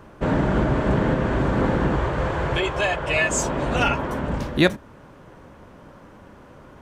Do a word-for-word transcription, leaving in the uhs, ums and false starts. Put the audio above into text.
Beat that, guess. Huh. Yep.